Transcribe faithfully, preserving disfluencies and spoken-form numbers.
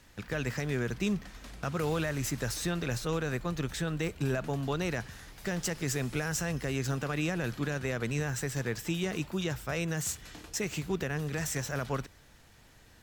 El alcalde Jaime Bertín aprobó la licitación de las obras de construcción de La Bombonera, cancha que se emplaza en calle Santa María a la altura de avenida César Ercilla y cuyas faenas se ejecutarán gracias al aporte